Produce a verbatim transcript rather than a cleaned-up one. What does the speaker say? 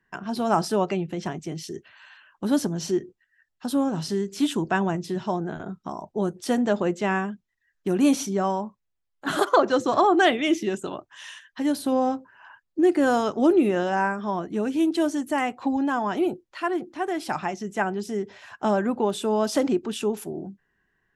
他说老师我跟你分享一件事。我说什么事？他说老师基础班完之后呢、哦、我真的回家有练习哦。然后我就说哦那你练习了什么？他就说那个我女儿啊、哦、有一天就是在哭闹啊，因为他的他的小孩是这样，就是呃如果说身体不舒服